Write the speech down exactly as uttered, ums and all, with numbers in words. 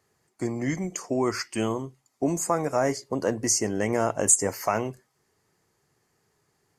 Genügend hohe Stirn, umfangreich und ein bisschen länger als der Fang